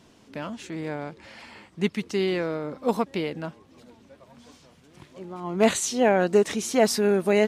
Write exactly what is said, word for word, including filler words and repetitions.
Je suis euh, députée euh, européenne. Eh ben, merci euh, d'être ici à ce voyage